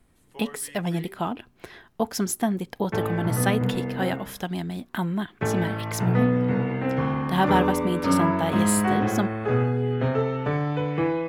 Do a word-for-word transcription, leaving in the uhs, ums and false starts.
ex-evangelikal. Och som ständigt återkommande sidekick har jag ofta med mig Anna som är ex-mormon. Det här varvas med intressanta gäster som